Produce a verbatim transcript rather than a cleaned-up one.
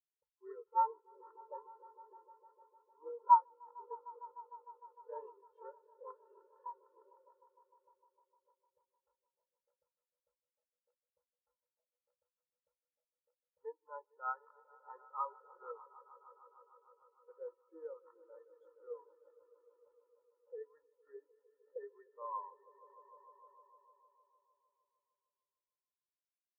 We're both we're not danger or inconvenience. Midnight night and outdoors, but I feel like explode. Every street, every bar.